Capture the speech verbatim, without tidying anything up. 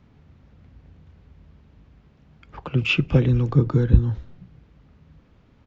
включи полину гагарину